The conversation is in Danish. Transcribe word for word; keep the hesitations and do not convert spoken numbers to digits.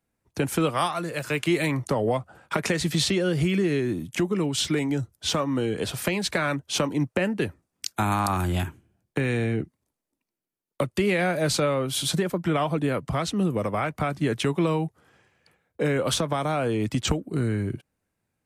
den føderale regering derovre, har klassificeret hele Juggalo-slænget som, øh, altså fanskaren, som en bande. Ah, ja. Øh, og det er altså, så, så derfor blev der afholdt det her pressemøde, hvor der var et par af de her Juggalo, øh, og så var der øh, de to øh,